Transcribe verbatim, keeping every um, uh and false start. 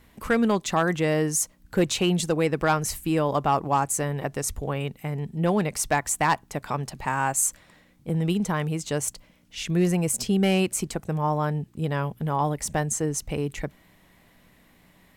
criminal charges could change the way the Browns feel about Watson at this point, and no one expects that to come to pass. In the meantime, he's just schmoozing his teammates. He took them all on, you know, an all expenses paid trip.